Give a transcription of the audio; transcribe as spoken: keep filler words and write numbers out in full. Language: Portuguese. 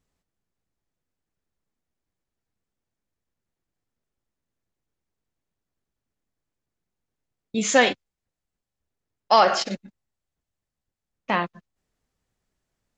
Isso aí. Ótimo. Tá.